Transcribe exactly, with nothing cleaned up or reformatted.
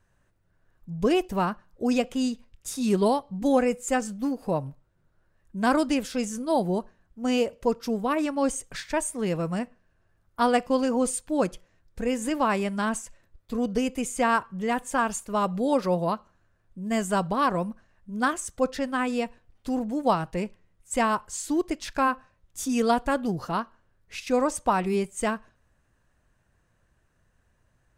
Битва, у якій тіло бореться з духом. Народившись знову, ми почуваємось щасливими, але коли Господь призиває нас трудитися для Царства Божого, незабаром нас починає турбувати ця сутичка тіла та духа, що розпалюється